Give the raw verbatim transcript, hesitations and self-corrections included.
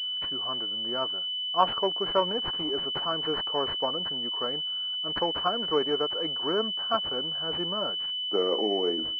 two hundred in the other. Askol Kushelnitsky is the Times' correspondent in Ukraine and told Times Radio that a grim pattern has emerged. There are always